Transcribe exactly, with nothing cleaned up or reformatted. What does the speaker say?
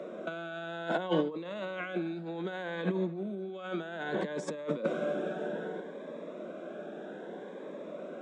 أغنى عنه ماله وما كسب